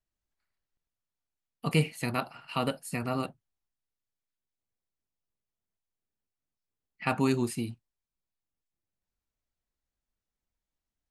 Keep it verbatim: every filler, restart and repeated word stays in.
OK，想到，好的，想到了，它不会呼吸，